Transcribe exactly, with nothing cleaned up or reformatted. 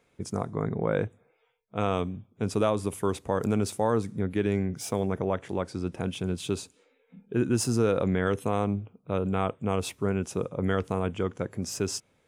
It's not going away. Um, and so that was the first part. And then as far as, you know, getting someone like Electrolux's attention, it's just, it, this is a, a marathon, uh, not not a sprint. It's a, a marathon, I joke, that consists